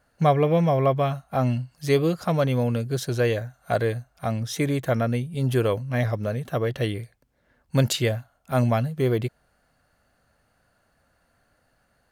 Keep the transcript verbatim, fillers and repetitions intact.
माब्लाबा-माब्लाबा आं जेबो खामानि मावनो गोसो जाया आरो आं सिरि थानानै इनजुराव नायहाबनानै थाबाय थायो, मोनथिया आं मानो बेबायदि